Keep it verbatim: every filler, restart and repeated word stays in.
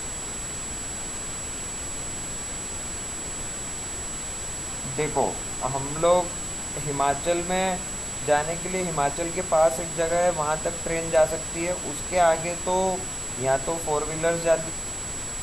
देखो हम लोग हिमाचल में जाने के लिए, हिमाचल के पास एक जगह है वहाँ तक ट्रेन जा सकती है, उसके आगे तो या तो फोर व्हीलर्स जाती